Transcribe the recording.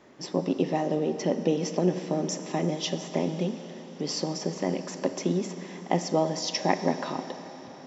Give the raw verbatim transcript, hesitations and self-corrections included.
This will be evaluated based on the firm's financial standing, resources and expertise, as well as track record.